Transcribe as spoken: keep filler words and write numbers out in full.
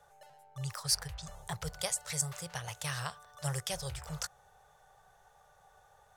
Microscopie, un podcast présenté par la Cara dans le cadre du contrat